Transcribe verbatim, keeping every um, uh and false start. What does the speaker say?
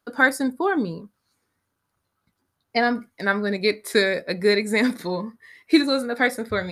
the person for me. And I'm and I'm going to get to a good example. He just wasn't the person for me.